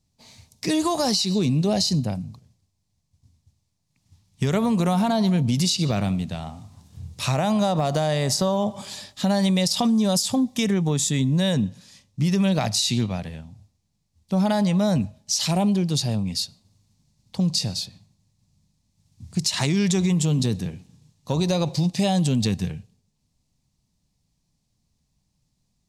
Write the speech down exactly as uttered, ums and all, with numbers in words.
끌고 가시고 인도하신다는 거예요. 여러분 그런 하나님을 믿으시기 바랍니다. 바람과 바다에서 하나님의 섭리와 손길을 볼 수 있는 믿음을 가지시길 바라요. 또 하나님은 사람들도 사용해서 통치하세요. 그 자율적인 존재들, 거기다가 부패한 존재들,